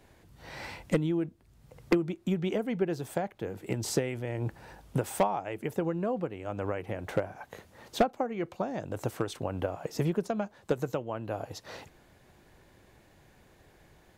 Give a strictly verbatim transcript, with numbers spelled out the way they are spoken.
And you would, it would be, you'd be every bit as effective in saving the five if there were nobody on the right-hand track. It's not part of your plan that the first one dies. If you could somehow, that, that the one dies.